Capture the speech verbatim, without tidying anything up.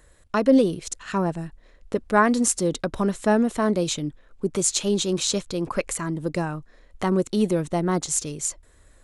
I believed, however, that Brandon stood upon a firmer foundation with this changing, shifting quicksand of a girl than with either of their majesties.